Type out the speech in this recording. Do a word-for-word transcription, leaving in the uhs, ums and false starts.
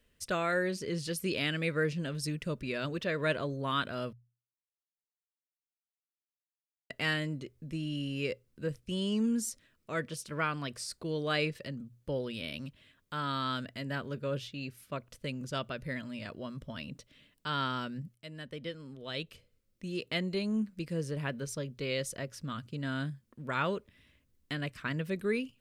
Stars is just the anime version of Zootopia, which I read a lot of. And the the themes are just around like school life and bullying. Um, and that Legoshi fucked things up apparently at one point. Um, and that they didn't like the ending because it had this like Deus Ex Machina route. And I kind of agree.